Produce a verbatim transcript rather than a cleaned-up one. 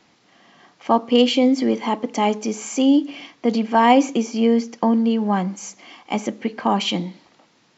For patients with hepatitis C, the device is used only once, as a precaution.